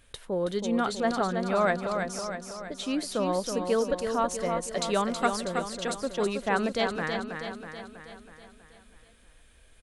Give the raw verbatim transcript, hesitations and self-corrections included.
For did you not let on in your evidence that you saw Sir Gilbert Carstairs at yon crossroads just before you found the dead man?